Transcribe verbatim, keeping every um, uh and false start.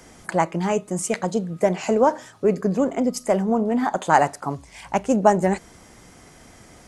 لكن هاي التنسيقة جدا حلوة وتقدرون أنتم تستلهمون منها إطلالتكم. أكيد بنزل